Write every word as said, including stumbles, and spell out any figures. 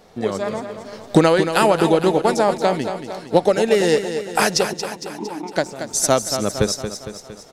Kuna wengi hawa wadogo wadogo kwanza upcoming wako na ile haja subs na pesa.